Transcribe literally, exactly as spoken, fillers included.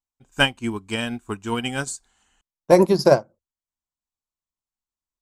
Thank you again for joining us. Thank you, sir.